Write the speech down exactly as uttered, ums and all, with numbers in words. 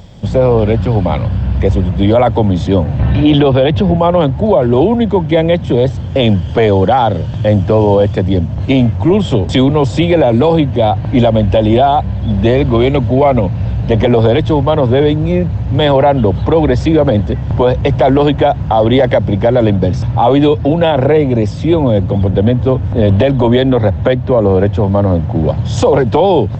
Consejo de Derechos Humanos, que sustituyó a la Comisión. Y los derechos humanos en Cuba lo único que han hecho es empeorar en todo este tiempo. Incluso si uno sigue la lógica y la mentalidad del gobierno cubano de que los derechos humanos deben ir mejorando progresivamente, pues esta lógica habría que aplicarla a la inversa. Ha habido una regresión en el comportamiento eh, del gobierno respecto a los derechos humanos en Cuba. Sobre todo